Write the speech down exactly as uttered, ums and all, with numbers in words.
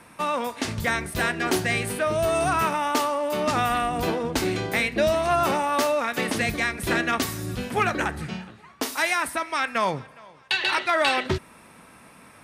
Gangsta no stay so. Ain't no. I mean say gangsta no. Full of blood. I ask some man now. I go around.